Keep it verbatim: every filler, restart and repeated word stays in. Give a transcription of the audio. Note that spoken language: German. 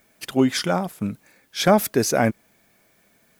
ruhig schlafen? Schafft es ein